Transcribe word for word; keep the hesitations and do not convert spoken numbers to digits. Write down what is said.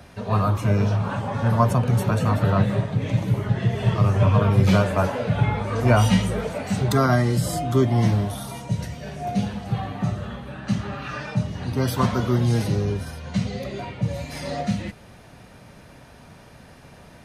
One entree. I want something special for like, I don't know how many is that, but yeah. Guys, good news. Guess what the good news is?